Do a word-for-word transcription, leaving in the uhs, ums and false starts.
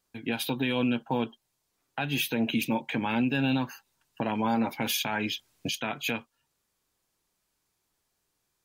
yesterday on the pod. I just think he's not commanding enough for a man of his size and stature.